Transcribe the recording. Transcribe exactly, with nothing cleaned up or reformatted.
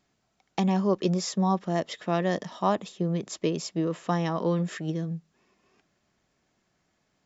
and I hope in this small perhaps crowded hot humid space we will find our own freedom